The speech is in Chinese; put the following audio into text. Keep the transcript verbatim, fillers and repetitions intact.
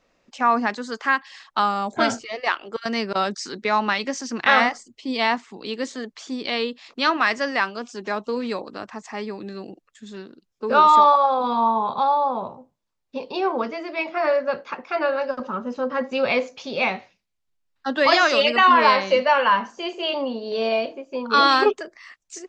挑一下，就是它呃会嗯写两个那个指标嘛，一个是什么 嗯 S P F，一个是 P A，你要买这两个指标都有的，它才有那种就是都哦有效。哦，因因为我在这边看到那个他看到那个房子说它只有 S P F。啊，对，我学要有那个 到了，学 P A。到了，谢谢你耶，谢谢你。啊，这这